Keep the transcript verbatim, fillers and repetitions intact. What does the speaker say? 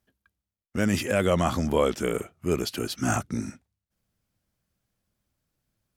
Wenn ich Ärger machen wollte, würdest du es merken.